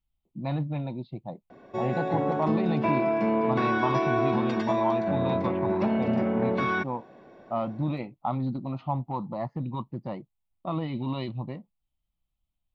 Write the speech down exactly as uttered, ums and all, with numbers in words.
Management নাকি শেখায়। আর এটা করতে পারলেই নাকি মানে মানুষের জীবনের মানে অনেক উন্নয়ন করা সম্ভব। একটা নি- নির্দিষ্ট আহ, দূরে আমি যদি কোনো সম্পদ বা অ্যাসেট গড়তে চাই, তাহলে এগুলো এইভাবে